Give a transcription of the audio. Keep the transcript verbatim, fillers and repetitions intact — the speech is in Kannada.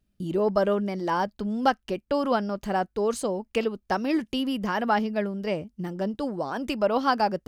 ಇರೋಬರೋರ್ನೆಲ್ಲ ತುಂಬಾ ಕೆಟ್ಟೋರು ಅನ್ನೋ ಥರ ತೋರ್ಸೋ ಕೆಲ್ವು ತಮಿಳು ಟಿ.ವಿ. ಧಾರಾವಾಹಿಗಳೂಂದ್ರೆ ನಂಗಂತೂ ವಾಂತಿ ಬರೋ ಹಾಗಾಗತ್ತೆ.